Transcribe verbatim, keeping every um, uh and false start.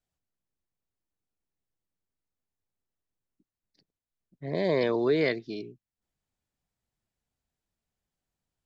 হ্যাঁ, ওই আর কি।